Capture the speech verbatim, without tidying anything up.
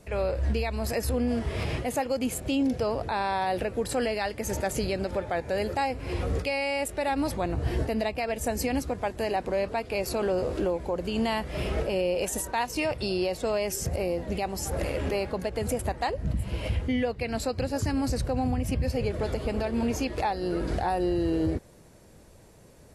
Pero, digamos, es un es algo distinto al recurso legal que se está siguiendo por parte del T A E. ¿Qué esperamos? Bueno, tendrá que haber sanciones por parte de la PROEPA, que eso lo, lo coordina eh, ese espacio, y eso es, eh, digamos, de, de competencia estatal. Lo que nosotros hacemos es, como municipio, seguir protegiendo al municipio, al... al